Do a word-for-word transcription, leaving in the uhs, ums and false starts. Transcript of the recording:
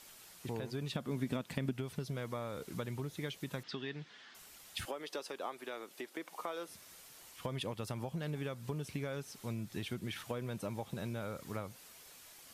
Ich persönlich habe irgendwie gerade kein Bedürfnis mehr, über, über den Bundesligaspieltag zu reden. Ich freue mich, dass heute Abend wieder D F B-Pokal ist. Ich freue mich auch, dass am Wochenende wieder Bundesliga ist. Und ich würde mich freuen, wenn es am Wochenende oder